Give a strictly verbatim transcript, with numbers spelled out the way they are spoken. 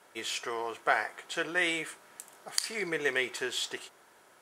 these straws back to leave a few millimeters sticking.